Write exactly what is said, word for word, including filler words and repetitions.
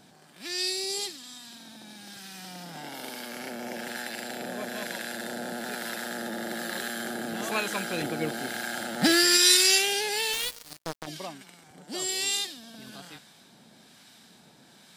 Acelera só um bocadinho para ver o pulo. Um branco. Não está assim.